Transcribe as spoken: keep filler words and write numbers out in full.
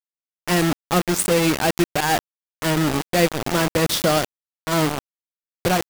and obviously I did that and gave it my best shot. Um, but I